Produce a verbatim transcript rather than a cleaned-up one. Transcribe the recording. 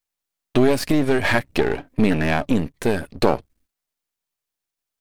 Då jag skriver hacker menar jag inte dator.